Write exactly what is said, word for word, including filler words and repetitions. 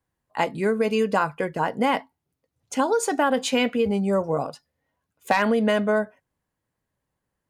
at your radio doctor dot net. Tell us about a champion in your world, family member,